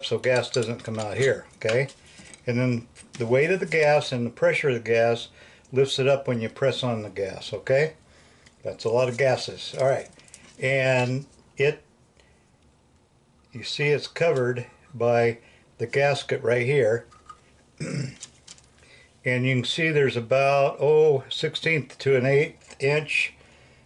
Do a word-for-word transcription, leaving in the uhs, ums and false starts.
so gas doesn't come out here, okay? And then the weight of the gas and the pressure of the gas lifts it up when you press on the gas, okay? That's a lot of gases. All right, and it, you see it's covered by the gasket right here. And you can see there's about, oh, sixteenth to an eighth inch